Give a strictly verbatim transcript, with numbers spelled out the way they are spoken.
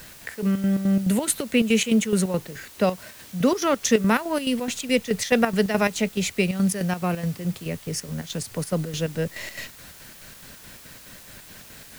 dwieście pięćdziesiąt złotych. To dużo czy mało i właściwie czy trzeba wydawać jakieś pieniądze na walentynki? Jakie są nasze sposoby, żeby